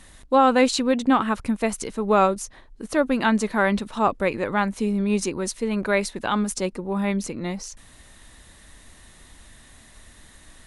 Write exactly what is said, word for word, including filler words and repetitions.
While, though she would not have confessed it for worlds, the throbbing undercurrent of heartbreak that ran through the music was filling Grace with unmistakable homesickness.